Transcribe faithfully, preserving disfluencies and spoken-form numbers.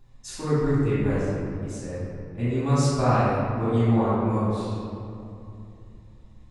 It's for a birthday present, he said, and you must buy what you want most.